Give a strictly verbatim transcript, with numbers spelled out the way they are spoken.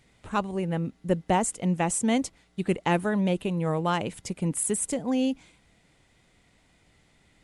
probably the, the best investment you could ever make in your life, to consistently